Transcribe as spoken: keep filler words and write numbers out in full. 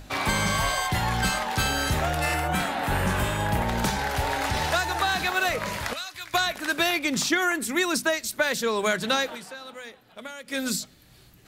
Welcome back, everybody. Welcome back to the big insurance real estate special, where tonight we celebrate Americans